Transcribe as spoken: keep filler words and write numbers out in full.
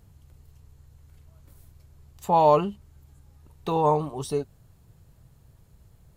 fall तो हम उसे